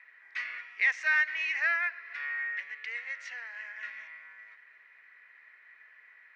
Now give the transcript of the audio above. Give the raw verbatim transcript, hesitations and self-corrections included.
Yes, I need her in the daytime.